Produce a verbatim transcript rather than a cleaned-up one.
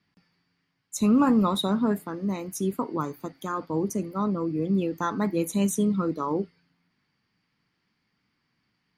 請問我想去粉嶺置福圍佛教寶靜安老院要搭乜嘢車先去到